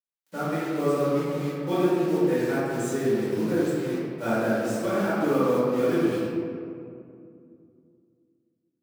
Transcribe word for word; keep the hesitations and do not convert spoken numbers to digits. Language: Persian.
وقتی بازار میکنید خودتون رو به خط سه میلیون برسونید بعد از ایستگاه عبدالآباد پیاده بشید.